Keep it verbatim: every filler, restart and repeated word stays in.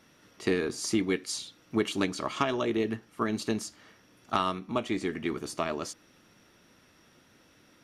to see which, which links are highlighted, for instance. Um, much easier to do with a stylus.